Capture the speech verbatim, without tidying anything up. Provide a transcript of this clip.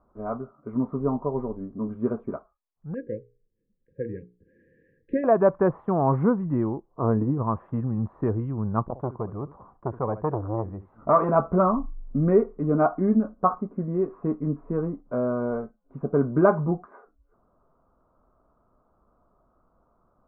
agréable. Je m'en souviens encore aujourd'hui, donc je dirais celui-là. D'accord, très bien. Quelle adaptation en jeu vidéo, un livre, un film, une série ou n'importe quoi d'autre, te ferait-elle rêver? Alors il y en a plein, mais il y en a une particulière, c'est une série euh, qui s'appelle Black Books.